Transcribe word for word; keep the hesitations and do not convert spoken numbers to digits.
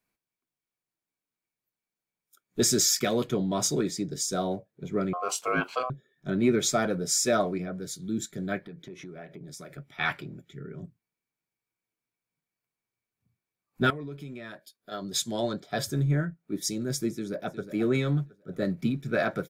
This is skeletal muscle. You see the cell is running. And on either side of the cell, we have this loose connective tissue acting as like a packing material. Now we're looking at um, the small intestine here. We've seen this. There's the epithelium, but then deep to the epithelium,